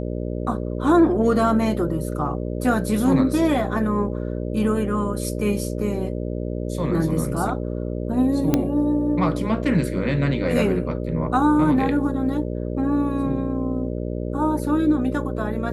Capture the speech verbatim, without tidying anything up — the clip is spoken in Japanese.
あ、半オーダーメイドですか。じゃあ自そうなんですよ。分で、あの、いろいろ指定してそうなんです、なんそうですか？なんですよ。へそう。まあ、決まってるんですけどね、何がえ、え選べるえ。かっていうのは。なああ、ので、なるほどね。うーそう。ん。ああ、そういうの見たことあります。